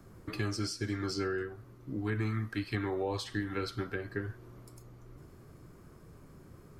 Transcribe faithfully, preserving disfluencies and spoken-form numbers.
Kansas City, Missouri. Whiting became a Wall Street investment banker.